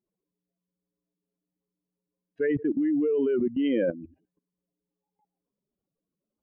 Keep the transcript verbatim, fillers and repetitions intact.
Faith that we will live again.